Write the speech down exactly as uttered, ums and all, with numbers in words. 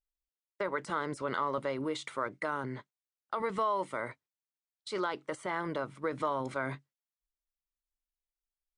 There were times when Olive wished for a gun, a revolver. She liked the sound of revolver.